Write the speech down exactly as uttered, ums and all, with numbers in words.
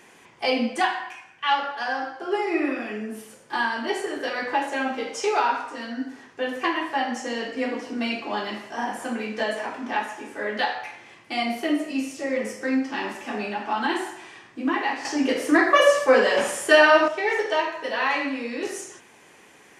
A duck out of balloons. Uh, this is a request I don't get too often, but it's kind of fun to be able to make one if uh, somebody does happen to ask you for a duck. And since Easter and springtime is coming up on us, you might actually get some requests for this. So here's a duck that I use.